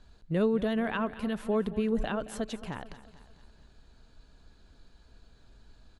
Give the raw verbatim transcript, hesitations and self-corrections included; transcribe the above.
No diner out can afford to be without such a cat.